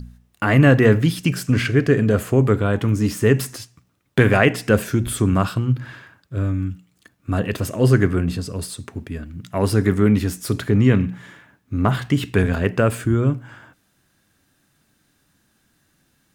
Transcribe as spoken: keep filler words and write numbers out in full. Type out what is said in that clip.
einer der wichtigsten Schritte in der Vorbereitung, sich selbst bereit dafür zu machen, ähm, mal etwas Außergewöhnliches auszuprobieren, Außergewöhnliches zu trainieren. Mach dich bereit dafür,